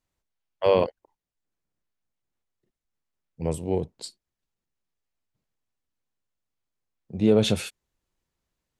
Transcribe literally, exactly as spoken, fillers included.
اه مظبوط. دي يا باشا في